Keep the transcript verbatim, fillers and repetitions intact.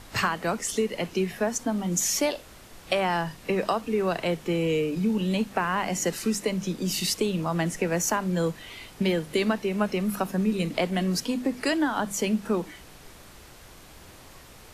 paradoks lidt, at det er først, når man selv er, øh, oplever, at øh, julen ikke bare er sat fuldstændig i system, og man skal være sammen med, med dem og dem og dem fra familien, at man måske begynder at tænke på,